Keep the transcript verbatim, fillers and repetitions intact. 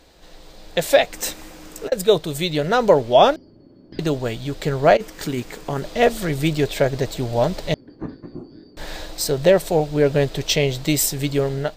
effect. Let's go to video number one. By the way, you can right click on every video track that you want, and so therefore we are going to change this video